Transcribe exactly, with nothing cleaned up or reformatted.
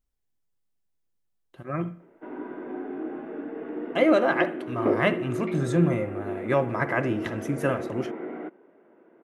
تمام. ايوه لا عادي، ما عادي المفروض التلفزيون ما ما يقعد معاك عادي خمسين سنه ما يحصلوش